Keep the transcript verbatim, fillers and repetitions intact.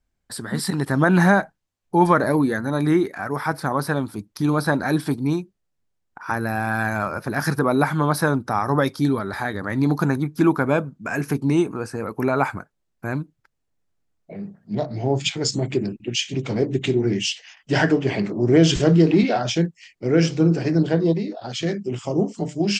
بس بحس ان تمنها اوفر قوي. يعني انا ليه اروح ادفع مثلا في الكيلو مثلا ألف جنيه، على في الاخر تبقى اللحمه مثلا بتاع ربع كيلو ولا حاجه، مع اني ممكن اجيب كيلو كباب ب ألف جنيه بس يبقى كلها لحمه. فاهم؟ لا، ما هو مفيش حاجه اسمها كده، ما تقولش كيلو كباب بكيلو ريش. دي حاجه ودي حاجه. والريش غاليه ليه؟ عشان الريش الضاني تحديدا غاليه ليه؟ عشان الخروف ما فيهوش